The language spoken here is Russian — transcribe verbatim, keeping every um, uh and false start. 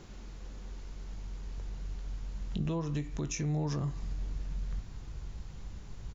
дождик почему же?